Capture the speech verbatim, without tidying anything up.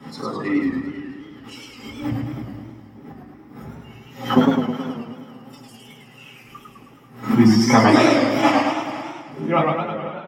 所以please come on.